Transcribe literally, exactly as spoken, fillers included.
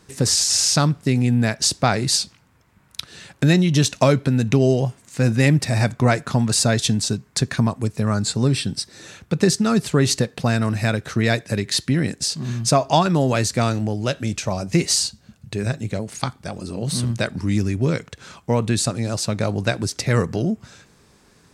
for something in that space. And then you just open the door for them to have great conversations to, to come up with their own solutions. But there's no three-step plan on how to create that experience. Mm. So I'm always going, well, let me try this. Do that and you go, well, fuck, that was awesome. Mm. That really worked. Or I'll do something else. I go, well, that was terrible.